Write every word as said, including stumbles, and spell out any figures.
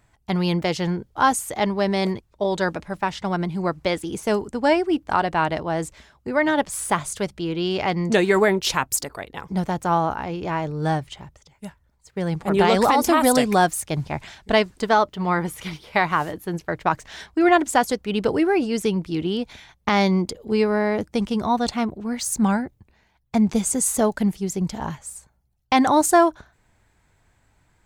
And we envision us and women, older but professional women who were busy. So the way we thought about it was we were not obsessed with beauty. And no, you're wearing chapstick right now. No, that's all. I yeah, I love chapstick. Yeah. It's really important. And you but look I fantastic. also really love skincare. But I've developed more of a skincare habit since Birchbox. We were not obsessed with beauty, but we were using beauty. And we were thinking all the time, we're smart. And this is so confusing to us. And also,